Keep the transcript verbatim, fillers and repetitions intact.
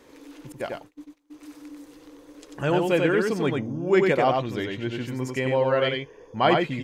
Let's go. I will say there is some like wicked optimization issues in this game already. My P